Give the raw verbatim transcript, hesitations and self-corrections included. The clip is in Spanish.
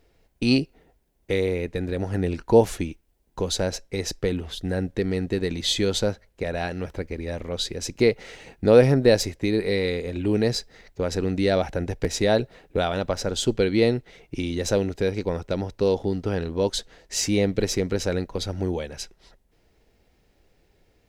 Y eh, tendremos en el coffee cosas espeluznantemente deliciosas que hará nuestra querida Rosy. Así que no dejen de asistir eh, el lunes, que va a ser un día bastante especial. Lo van a pasar súper bien y ya saben ustedes que cuando estamos todos juntos en el box siempre, siempre salen cosas muy buenas.